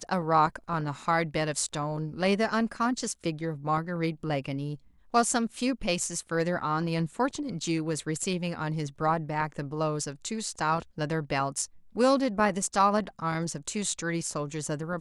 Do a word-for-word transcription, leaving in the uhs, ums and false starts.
a rock on a hard bed of stone lay the unconscious figure of Marguerite Blakeney, while some few paces further on the unfortunate Jew was receiving on his broad back the blows of two stout leather belts, wielded by the stolid arms of two sturdy soldiers of the